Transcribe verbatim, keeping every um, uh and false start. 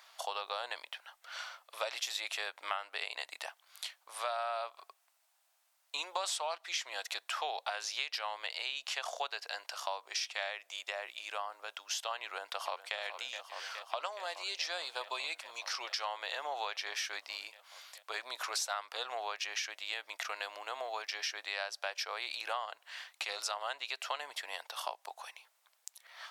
خودآگاه نمیدونم، ولی چیزیه که من به عینه دیدم. و این با سوال پیش میاد که تو از یه جامعه‌ای که خودت انتخابش کردی در ایران و دوستانی رو انتخاب کردی، حالا اومدی یه جایی و با یک میکرو جامعه مواجه شدی، با یک میکرو سمپل مواجه شدی، یه میکرو نمونه مواجه شدی از بچه‌های ایران که الزاماً دیگه تو نمیتونی انتخاب بکنی.